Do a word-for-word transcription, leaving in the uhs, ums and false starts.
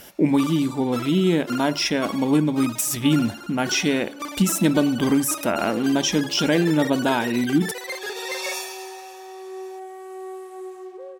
У моїй голові наче малиновий дзвін, наче пісня бандуриста, наче джерельна вода льють